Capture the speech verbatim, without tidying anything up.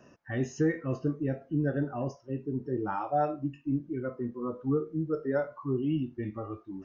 Heiße, aus dem Erdinneren austretende Lava liegt in ihrer Temperatur über der Curie-Temperatur.